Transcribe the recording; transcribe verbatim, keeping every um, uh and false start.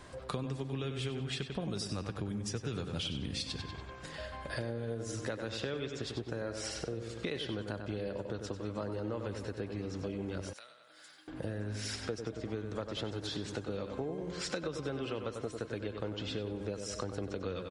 Skąd w ogóle wziął się pomysł na taką inicjatywę w naszym mieście? Zgadza się, jesteśmy teraz w pierwszym etapie opracowywania nowej strategii rozwoju miasta w perspektywie dwa tysiące trzydziestego roku, z tego względu, że obecna strategia kończy się wraz z końcem tego roku.